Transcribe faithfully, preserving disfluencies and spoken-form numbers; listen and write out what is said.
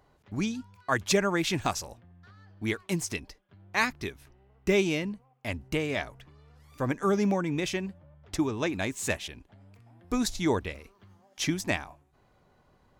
We are Generation Hustle. We are instant, active, day in and day out. From an early morning mission to a late night session. Boost your day. Choose now.